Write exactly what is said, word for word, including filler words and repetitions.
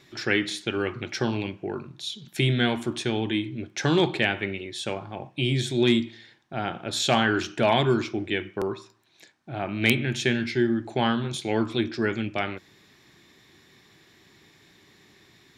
traits that are of maternal importance. Female fertility, maternal calving ease, so how easily uh, a sire's daughters will give birth. Uh, maintenance energy requirements, largely driven by